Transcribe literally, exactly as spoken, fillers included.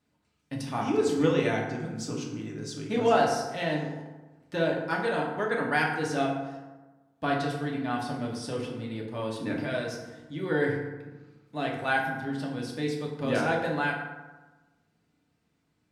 and talk. He was really active in social media this week. He was, and the I'm gonna we're gonna wrap this up by just reading off some of his social media posts yeah. because you were like laughing through some of his Facebook posts. Yeah. I've been laughing.